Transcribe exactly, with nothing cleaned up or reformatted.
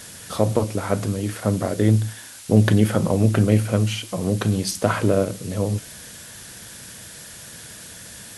يخبط لحد ما يفهم بعدين. ممكن يفهم او ممكن ما يفهمش او ممكن يستحلى ان هو